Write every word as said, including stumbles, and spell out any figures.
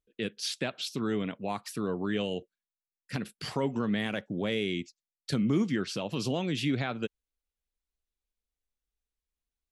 it steps through and it walks through a real kind of programmatic way to move yourself, as long as you have the